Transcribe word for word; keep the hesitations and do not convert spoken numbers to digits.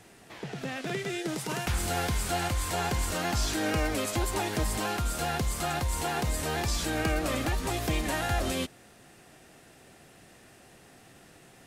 That I need a slap, slap, slap, slap, slasher. It's just like a slap, slap, slap, slap, slasher. Right at my finale.